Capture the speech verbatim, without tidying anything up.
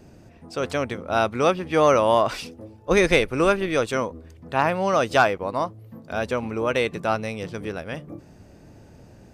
Soကျွန်တော်အာဘလို့ဖြစ်ပြောတော့ Okay okay ဘလို့ဖြစ်ပြောကျွန်တော် diamond တော့ရရပေါ့နော်အဲကျွန်တော်မလိုရတဲ့ data နည်းငယ်လွှတ်ပြလိုက်မယ်